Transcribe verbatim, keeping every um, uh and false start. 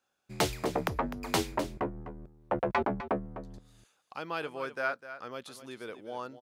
I might avoid that. I might just leave it at one.